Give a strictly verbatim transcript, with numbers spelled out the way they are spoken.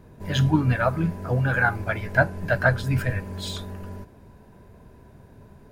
És vulnerable a una gran varietat d'atacs diferents.